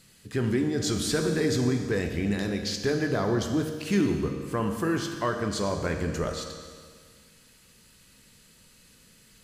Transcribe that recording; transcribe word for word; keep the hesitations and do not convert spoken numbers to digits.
The convenience of seven days a week banking and extended hours with Cube from First Arkansas Bank and Trust.